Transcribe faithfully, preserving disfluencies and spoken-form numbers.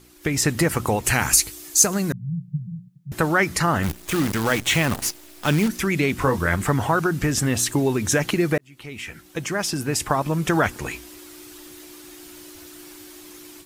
face a difficult task, selling the at the right time through the right channels. A new three-day program from Harvard Business School Executive Education addresses this problem directly.